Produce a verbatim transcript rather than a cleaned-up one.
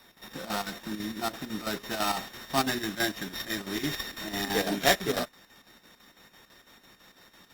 uh, nothing but uh, fun and adventure, to say the least. And yeah, heck yeah.